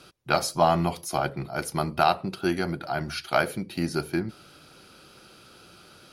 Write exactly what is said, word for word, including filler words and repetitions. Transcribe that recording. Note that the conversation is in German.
Das waren noch Zeiten, als man Datenträger mit einem Streifen Tesafilm